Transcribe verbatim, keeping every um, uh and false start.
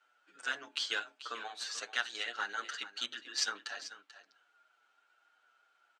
Vanoukia commence sa carrière à l'Intrépide de Sainte-Anne.